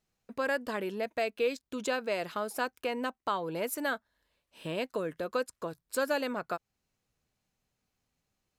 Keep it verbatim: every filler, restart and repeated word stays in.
परत धाडिल्लें पॅकेज तुज्या वॅरहावसांत केन्ना पावलेंच ना हें कळटकच कच्च जालें म्हाका.